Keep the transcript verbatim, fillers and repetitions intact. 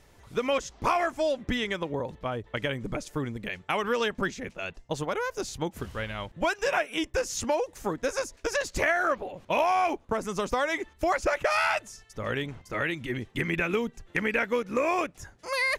the most powerful being in the world by, by getting the best fruit in the game. I would really appreciate that. Also, why do I have the smoke fruit right now? When did I eat the smoke fruit? This is this is terrible. Oh, presents are starting. Four seconds. Starting, starting. Give me, give me the loot. Give me the good loot.